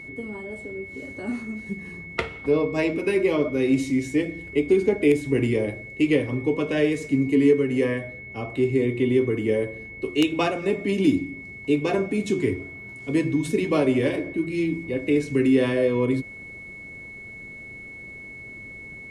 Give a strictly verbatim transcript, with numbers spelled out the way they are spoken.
तुम्हारा शुरू किया था। तो भाई पता है क्या होता है इस चीज से, एक तो इसका टेस्ट बढ़िया है, ठीक है, हमको पता है ये स्किन के लिए बढ़िया है, आपके हेयर के लिए बढ़िया है, तो एक बार हमने पी ली, एक बार हम पी चुके, अब ये दूसरी बारी है क्योंकि यार टेस्ट बढ़िया है और इस